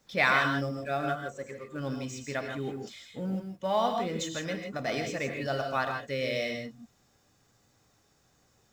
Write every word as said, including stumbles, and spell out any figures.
Che hanno, però è una cosa che proprio non mi ispira più. Un po' principalmente vabbè io sarei più dalla parte